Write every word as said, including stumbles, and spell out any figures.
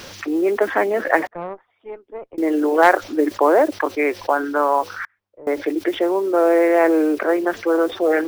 quinientos años ha estado siempre en el lugar del poder, porque cuando eh, Felipe segundo era el rey más poderoso del